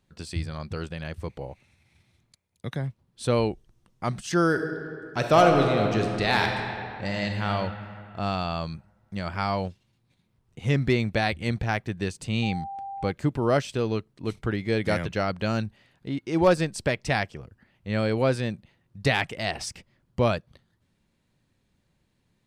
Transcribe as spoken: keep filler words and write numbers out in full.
the season on Thursday Night Football. Okay. So I'm sure I thought it was, you know, just Dak and how, um, you know, how him being back impacted this team. But Cooper Rush still looked looked pretty good, got yeah. the job done. It wasn't spectacular. You know, it wasn't Dak-esque, but